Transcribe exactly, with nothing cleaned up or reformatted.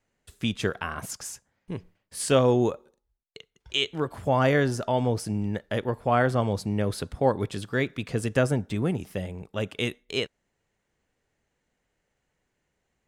feature asks. Hmm. So it requires almost n- it requires almost no support, which is great because it doesn't do anything. Like it it